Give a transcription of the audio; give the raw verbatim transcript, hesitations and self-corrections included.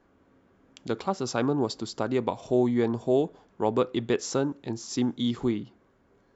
The class assignment was to study about Ho Yuen Hoe, Robert Ibbetson and Sim Yi Hui.